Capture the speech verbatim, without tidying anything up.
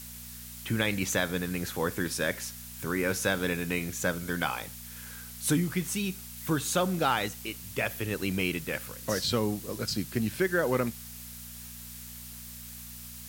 two ninety-seven in innings four through six, three oh seven in innings seven through nine. So you could see for some guys, it definitely made a difference. All right, so uh, let's see. Can you figure out what I'm